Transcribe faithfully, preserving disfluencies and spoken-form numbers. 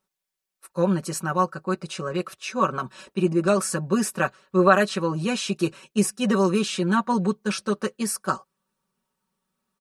В комнате сновал какой-то человек в черном, передвигался быстро, выворачивал ящики и скидывал вещи на пол, будто что-то искал.